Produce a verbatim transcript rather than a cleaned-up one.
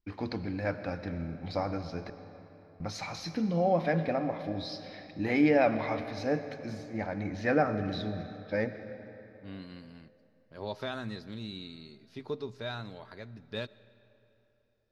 الكتب اللي هي بتاعت المساعدة الذاتية، بس حسيت ان هو فاهم كلام محفوظ، اللي هي محفزات ز- يعني زيادة عن اللزوم، فاهم. امم هو فعلا يا زميلي في كتب فعلا وحاجات بتبان